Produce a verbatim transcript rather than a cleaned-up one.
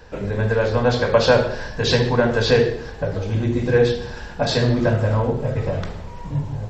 El increment de les dones que ha passat de cent quaranta-set el dos mil vint-i-tres a cent vuitanta-nou aquest any.